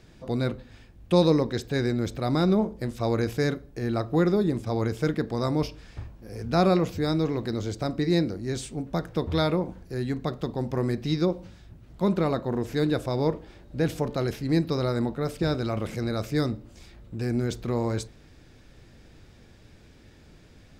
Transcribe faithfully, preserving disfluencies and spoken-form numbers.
Poner todo lo que esté de nuestra mano en favorecer el acuerdo y en favorecer que podamos eh, dar a los ciudadanos lo que nos están pidiendo. Y es un pacto claro eh, y un pacto comprometido contra la corrupción y a favor del fortalecimiento de la democracia, de la regeneración de nuestro Estado.